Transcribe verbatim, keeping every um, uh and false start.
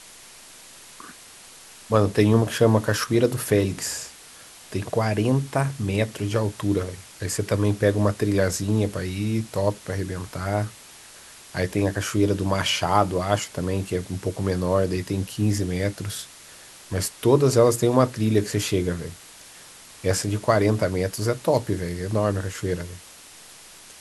Mano, tem uma que chama Cachoeira do Félix. Tem quarenta metros de altura, velho. Aí você também pega uma trilhazinha pra ir, top pra arrebentar. Aí tem a Cachoeira do Machado, acho também, que é um pouco menor, daí tem quinze metros. Mas todas elas têm uma trilha que você chega, velho. Essa de quarenta metros é top, velho. É enorme a cachoeira, velho.